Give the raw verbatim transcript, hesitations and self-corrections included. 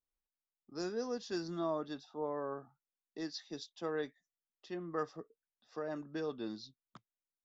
The village is noted for its historic timber framed buildings.